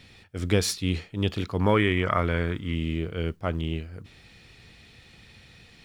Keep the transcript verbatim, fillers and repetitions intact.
w gestii nie tylko mojej, ale i y, pani